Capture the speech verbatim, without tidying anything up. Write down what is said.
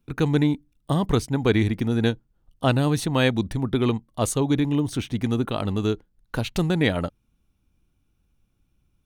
Company ആ പ്രശ്നം പരിഹരിക്കുന്നതിന് അനാവശ്യമായ ബുദ്ധിമുട്ടുകളും അസൗകര്യങ്ങളും സൃഷ്ടിക്കുന്നത് കാണുന്നത് കഷ്ടം തന്നെയാണ്.